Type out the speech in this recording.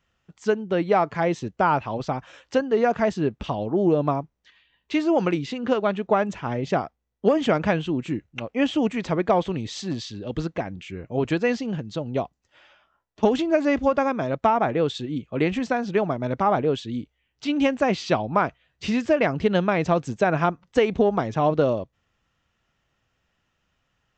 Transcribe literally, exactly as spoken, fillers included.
真的要开始大逃杀，真的要开始跑路了吗？其实我们理性客观去观察一下，我很喜欢看数据，因为数据才会告诉你事实，而不是感觉。我觉得这件事情很重要。投信在这一波大概买了八百六十亿，连续三十六买，买了八百六十亿。今天在小卖，其实这两天的卖超只占了他这一波买超的